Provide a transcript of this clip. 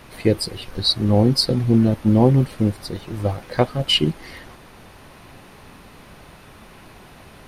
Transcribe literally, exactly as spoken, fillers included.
neunzehnhundertvierzig bis neunzehnhundertneunundfünfzig war Karatschi